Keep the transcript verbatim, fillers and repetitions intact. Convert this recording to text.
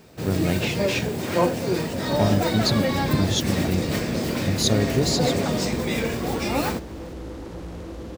relationship on an intimate and personal level. And so this is what